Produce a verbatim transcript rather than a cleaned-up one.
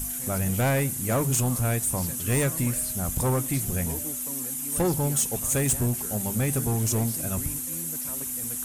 waarin wij jouw gezondheid van reactief naar proactief brengen. Volg ons op Facebook onder Metabol Gezond en op